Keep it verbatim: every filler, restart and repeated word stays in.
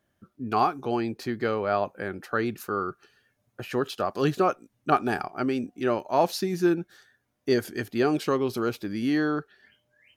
not going to go out and trade for a shortstop, at least not not now. I mean, you know, off season, if if DeJong struggles the rest of the year,